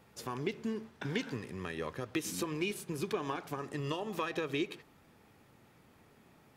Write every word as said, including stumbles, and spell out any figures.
Es war mitten, mitten in Mallorca. Bis zum nächsten Supermarkt war ein enorm weiter Weg.